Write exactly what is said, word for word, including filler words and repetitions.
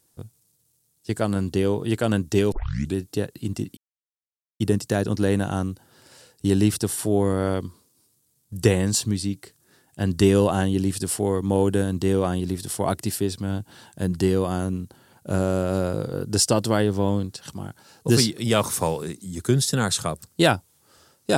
Je kan een deel, je kan een deel identiteit ontlenen aan je liefde voor dance, muziek. Een deel aan je liefde voor mode. Een deel aan je liefde voor activisme. Een deel aan uh, de stad waar je woont, zeg maar. Of dus, in jouw geval, je kunstenaarschap. Ja. Ja,